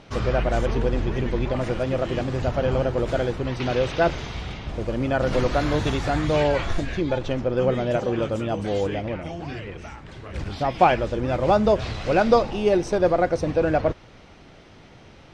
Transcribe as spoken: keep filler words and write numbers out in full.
Se queda para ver si puede infligir un poquito más de daño rápidamente. Zafari logra colocar el stun encima de Oscar. Lo termina recolocando utilizando Timberchain, pero de igual manera Ruby lo termina volando. Bueno, Zafari lo termina robando, volando, y el C de Barracas entero en la parte